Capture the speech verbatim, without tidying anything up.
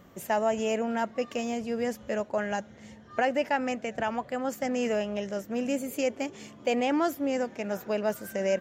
Ha estado ayer unas pequeñas lluvias, pero con la prácticamente tramo que hemos tenido en el dos mil diecisiete, tenemos miedo que nos vuelva a suceder.